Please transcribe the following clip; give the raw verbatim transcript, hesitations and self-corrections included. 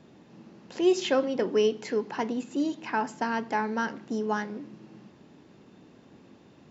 Please Show Me The Way to Pardesi Khalsa Dharmak Diwan